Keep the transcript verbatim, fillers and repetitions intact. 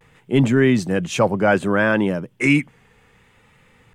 injuries and had to shuffle guys around. You have eight